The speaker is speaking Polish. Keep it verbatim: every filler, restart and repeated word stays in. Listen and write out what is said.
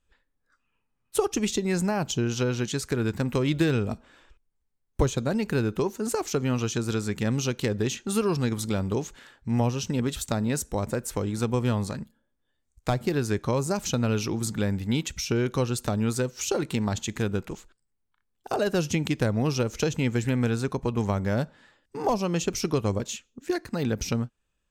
Co oczywiście nie znaczy, że życie z kredytem to idylla. Posiadanie kredytów zawsze wiąże się z ryzykiem, że kiedyś, z różnych względów, możesz nie być w stanie spłacać swoich zobowiązań. Takie ryzyko zawsze należy uwzględnić przy korzystaniu ze wszelkiej maści kredytów. Ale też dzięki temu, że wcześniej weźmiemy ryzyko pod uwagę, możemy się przygotować w jak najlepszym